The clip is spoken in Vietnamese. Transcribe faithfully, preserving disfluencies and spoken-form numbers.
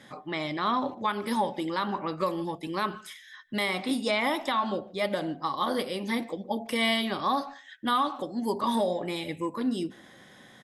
mà nó quanh cái Hồ Tuyền Lâm hoặc là gần Hồ Tuyền Lâm, mà cái giá cho một gia đình ở thì em thấy cũng ok nữa, nó cũng vừa có hồ nè, vừa có nhiều